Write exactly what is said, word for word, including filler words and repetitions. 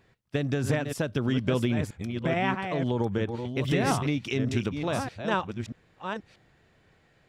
then does that set the rebuilding back a little bit if they yeah. sneak into the playoffs? Now,